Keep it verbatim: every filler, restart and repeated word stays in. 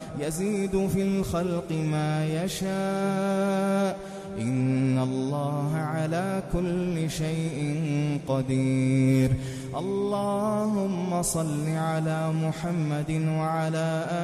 يزيد في الخلق ما يشاء إن الله على كل شيء قدير. اللهم صل على محمد وعلى آله